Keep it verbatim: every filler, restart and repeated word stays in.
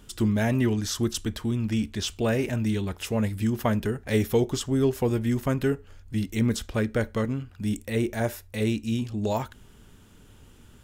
To manually switch between the display and the electronic viewfinder, a focus wheel for the viewfinder, the image playback button, the A F A E lock,